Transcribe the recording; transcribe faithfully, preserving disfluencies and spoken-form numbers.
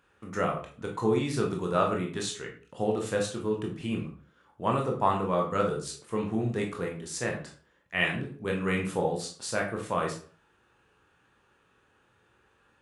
drought, the Koyis of the Godavari district hold a festival to Bhima, one of the Pandava brothers from whom they claim descent, and, when rain falls, sacrifice